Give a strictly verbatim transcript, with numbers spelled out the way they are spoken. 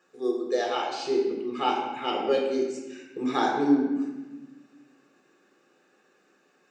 with that hot shit, with them hot, hot records, them hot new